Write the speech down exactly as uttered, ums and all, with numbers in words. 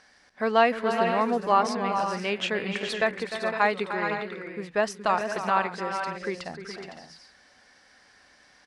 Her life was the normal blossoming of a nature introspective to a high degree, whose best thought could not exist in pretense.